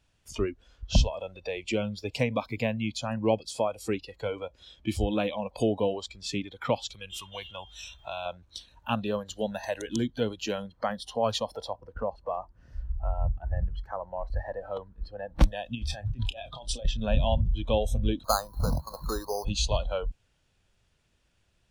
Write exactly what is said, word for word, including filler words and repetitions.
through, slotted under Dave Jones. They came back again, Newtown. Roberts fired a free kick over before late on a poor goal was conceded. A cross come in from Wignall. Um, Andy Owens won the header. It looped over Jones, bounced twice off the top of the crossbar. Um, and then it was Callum Morris to head it home into an empty net. Newtown did get a consolation late on. There was a goal from Luke Bain from a through ball. He slotted home.